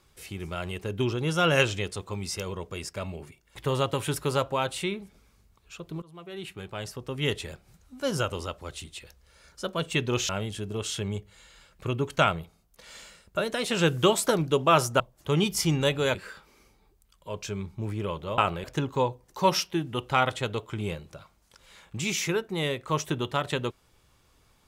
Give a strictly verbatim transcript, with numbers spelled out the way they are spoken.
firmy, a nie te duże, niezależnie co Komisja Europejska mówi. Kto za to wszystko zapłaci? Już o tym rozmawialiśmy, państwo to wiecie. Wy za to zapłacicie. Zapłacicie droższymi czy droższymi produktami. Pamiętajcie, że dostęp do baz danych to nic innego jak, o czym mówi RODO, danych, tylko koszty dotarcia do klienta. Dziś średnie koszty dotarcia do